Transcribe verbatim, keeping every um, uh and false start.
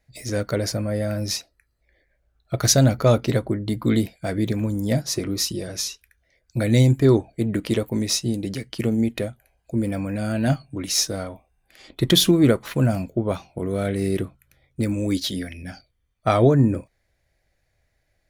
eza kalasamayanzi. Akasana kaakira ku diguli abiri mu nnya Celsius nga n'empewo eddukira ku misinde gya kilomita kkumi na munaana buli ssaawa. Tetusuubira kufuna nkuba olwaleero ne mu wiiki yonna. Awo nno